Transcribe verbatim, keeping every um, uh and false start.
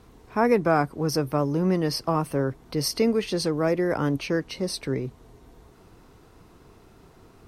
Hagenbach was a voluminous author, distinguished as a writer on church history.